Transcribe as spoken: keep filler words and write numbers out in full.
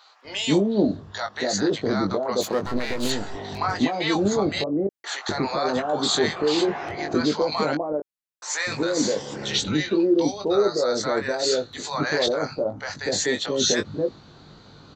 Mil cabeças de gado aproximadamente. Mais de mil famílias ficaram lá de poceiros e transformaram fazendas, destruíram todas as áreas de floresta pertencentes ao centro